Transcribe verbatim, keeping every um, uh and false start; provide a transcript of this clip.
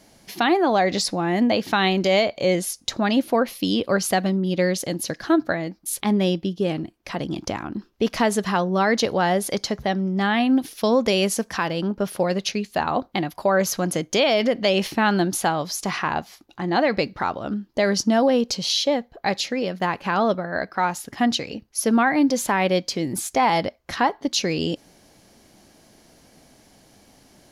Find the largest one. They find it is twenty-four feet or seven meters in circumference, and they begin cutting it down. Because of how large it was, it took them nine full days of cutting before the tree fell. And of course, once it did, they found themselves to have another big problem. There was no way to ship a tree of that caliber across the country. So Martin decided to instead cut the tree